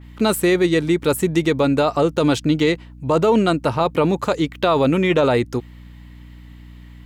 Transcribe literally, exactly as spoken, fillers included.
ನ ಸೇವೆಯಲ್ಲಿ ಪ್ರಸಿದ್ಧಿಗೆ ಬಂದ ಅಲ್ತಮಷ್ನಿಗೆ ಬದೌನ್ನಂತಹ ಪ್ರಮುಖ ಇಕ್ಟಾವನ್ನು ನೀಡಲಾಯಿತು.